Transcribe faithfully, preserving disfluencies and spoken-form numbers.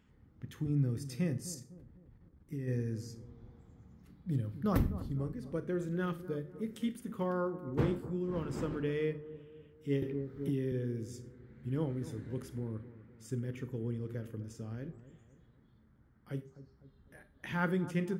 between those tints is, you know, not humongous, but there's enough that it keeps the car way cooler on a summer day. It is, you know, almost it looks more symmetrical when you look at it from the side. I, having tinted